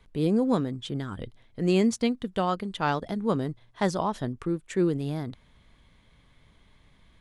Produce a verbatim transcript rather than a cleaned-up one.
Being a woman, she nodded, and the instinct of dog and child and woman has often proved true in the end.